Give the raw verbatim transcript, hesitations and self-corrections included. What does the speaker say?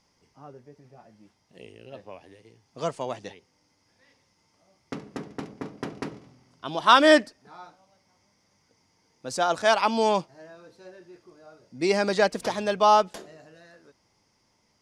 هذا البيت اللي قاعد فيه؟ اي غرفة واحدة هي. غرفة واحدة. أي. عمو حامد. نعم. مساء الخير عمو. اهلا وسهلا بكم يا ولد. بيها مجال تفتح لنا الباب؟